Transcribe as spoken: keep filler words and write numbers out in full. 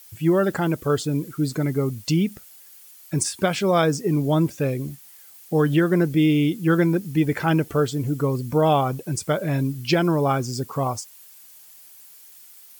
If you are the kind of person who's going to go deep and specialize in one thing, or you're going to be you're going to be the kind of person who goes broad and spe- and generalizes across